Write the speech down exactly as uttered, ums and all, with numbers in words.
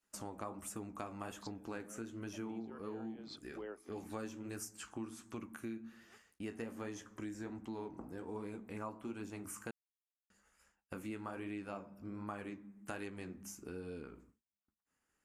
acabam por ser um bocado mais complexas, mas eu, eu, eu, eu vejo-me nesse discurso porque, e até vejo que, por exemplo, em, em alturas em que se havia maioridade, maioritariamente uh,